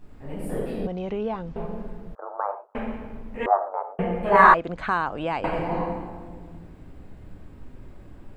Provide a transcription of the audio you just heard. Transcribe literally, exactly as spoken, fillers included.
วันนี้หรือยังรู้ไหมเรื่องนั้นกลายเป็นข่าวใหญ่